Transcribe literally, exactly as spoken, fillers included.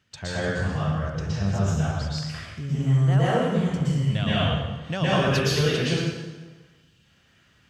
Tired plumber, ten thousand dollars. Yeah, that would be... No. No. No, no, it's really just...